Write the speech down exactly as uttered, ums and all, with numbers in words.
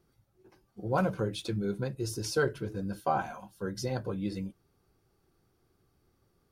One approach to movement is to search within the file, for example using